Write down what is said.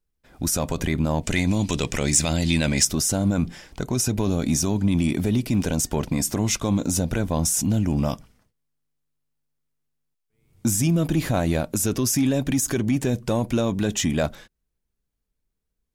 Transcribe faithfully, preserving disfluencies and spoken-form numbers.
Vso potrebno opremo bodo proizvajali na mestu samem, tako se bodo izognili velikim transportnim stroškom za prevoz na Luno. Zima prihaja, zato si le priskrbite topla oblačila.